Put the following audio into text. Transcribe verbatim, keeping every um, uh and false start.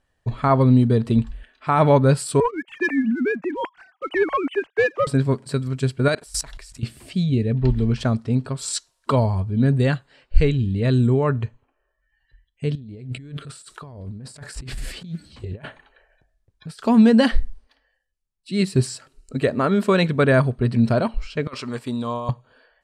Her var det mye bedre ting. Her var det så... Sett for, for chestplate der. sekstifire Bottle of Enchanting. Hva skal vi med det? Hellige Lord. Hellige Gud, hva skal vi med sekstifire? Hva skal vi med det? Jesus. Ok, nei, men vi får egentlig bare hoppe litt rundt her da. Se kanskje vi finner noe